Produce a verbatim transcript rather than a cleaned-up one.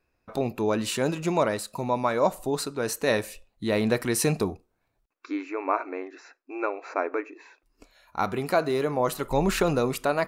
apontou Alexandre de Moraes como a maior força do S T F e ainda acrescentou que Gilmar Mendes não saiba disso. A brincadeira mostra como Xandão está na